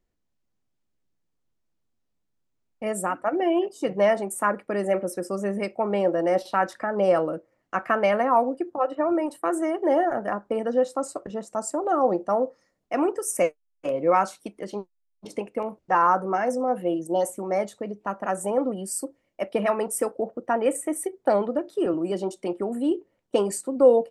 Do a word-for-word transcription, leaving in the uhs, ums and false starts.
Exatamente, né? A gente sabe que, por exemplo, as pessoas às vezes recomendam, né, chá de canela. A canela é algo que pode realmente fazer, né, a, a perda gestacio- gestacional. Então, é muito sério. Eu acho que a gente tem que ter um cuidado, mais uma vez, né? Se o médico ele está trazendo isso, é porque realmente seu corpo está necessitando daquilo. E a gente tem que ouvir quem estudou,